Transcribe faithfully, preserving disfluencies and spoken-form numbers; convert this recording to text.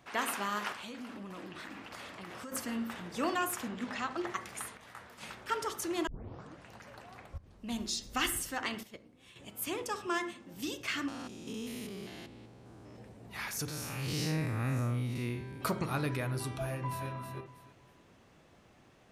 Das war Helden ohne Umhang, ein Kurzfilm von Jonas, Finn, Luca und Alex. Kommt doch zu mir nach... Mensch, was für ein Film. Erzählt doch mal, wie kam... Ja, so das... Gucken alle gerne Superheldenfilme.